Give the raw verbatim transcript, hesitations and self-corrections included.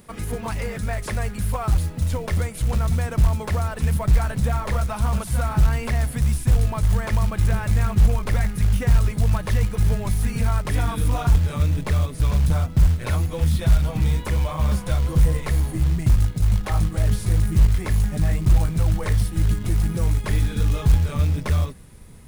For my Air Max ninety-fives, told Banks when I met him I'ma ride, and if I gotta die, I'd rather homicide. I ain't had fifty cent when my grandmama died. Now I'm going back to Cali with my Jacob on. See how time fly. The underdogs on top, and I'm gon' shine, homie, until my heart stop. Go ahead, envy me. I'm Raps M V P, and I ain't going nowhere, so you can get to know me. These are the love of the underdogs.